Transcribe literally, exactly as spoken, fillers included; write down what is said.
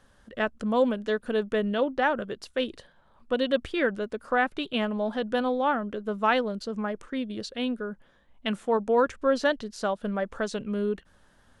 At the moment there could have been no doubt of its fate, but it appeared that the crafty animal had been alarmed at the violence of my previous anger, and forbore to present itself in my present mood.